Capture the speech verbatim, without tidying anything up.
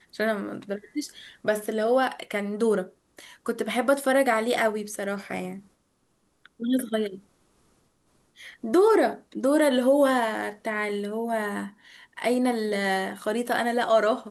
عشان انا ما اتدربتش. بس اللي هو كان دورة، كنت بحب اتفرج عليه قوي بصراحة يعني وانا صغيرة. دورة دورة اللي هو بتاع اللي هو أين الخريطة أنا لا أراها.